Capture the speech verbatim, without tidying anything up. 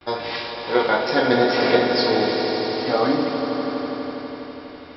We've got about ten minutes to get this all going.